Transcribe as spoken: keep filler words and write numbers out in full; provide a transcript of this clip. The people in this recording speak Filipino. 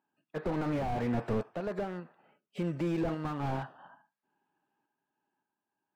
itong nangyari na to, talagang hindi lang mga